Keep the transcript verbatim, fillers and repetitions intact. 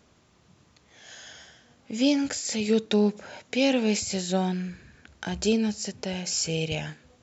винкс ютуб первый сезон одиннадцатая серия